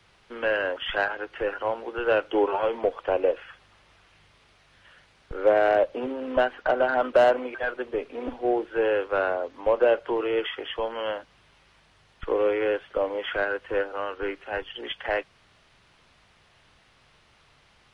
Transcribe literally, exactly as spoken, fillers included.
شهر تهران بوده در دوره‌های مختلف و این مسئله هم برمیگرده به این حوزه و ما در دوره ششم شورای اسلامی شهر تهران ری تجریش تک